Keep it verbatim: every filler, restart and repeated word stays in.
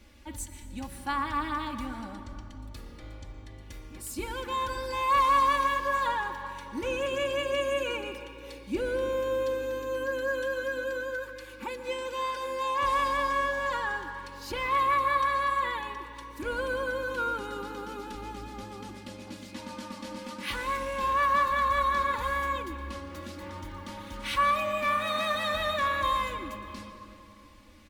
It's your fire. Yes, you gotta let love lead you, and you gotta let love shine through. High, high, high.